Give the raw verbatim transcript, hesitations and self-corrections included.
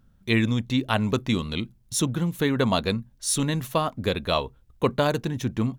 എഴുന്നൂറ്റി അമ്പത്തിയൊന്നിൽ സുഖ്രുങ്‌ഫയുടെ മകൻ സുനെൻഫാ ഗർഗാവ് കൊട്ടാരത്തിന് ചുറ്റും